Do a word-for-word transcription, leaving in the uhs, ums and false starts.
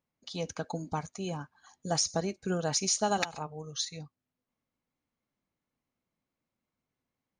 inquiet que compartia l'esperit progressista de la revolució.